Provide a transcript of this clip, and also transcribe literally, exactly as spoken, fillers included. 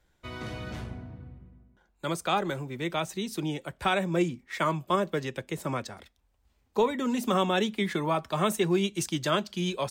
नमस्कार, मैं हूं विवेक आसरी। सुनिए अठारह मई शाम पांच बजे तक के समाचार। कोविड उन्नीस महामारी की शुरुआत कहां से हुई, इसकी जांच की